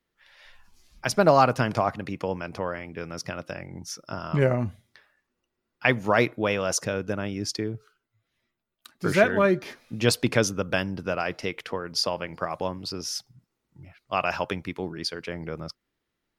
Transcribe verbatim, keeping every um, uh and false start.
I spend a lot of time talking to people, mentoring, doing those kind of things. Um, yeah. I write way less code than I used to. Is that sure. like just because of the bend that I take towards solving problems is a lot of helping people, researching, doing this.